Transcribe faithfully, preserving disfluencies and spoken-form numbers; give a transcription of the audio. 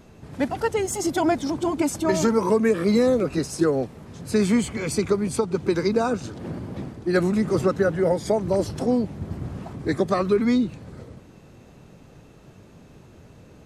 Mais pourquoi t'es ici si tu remets toujours tout en question? Mais je ne remets rien en question. C'est juste que c'est comme une sorte de pèlerinage. Il a voulu qu'on soit perdus ensemble dans ce trou et qu'on parle de lui.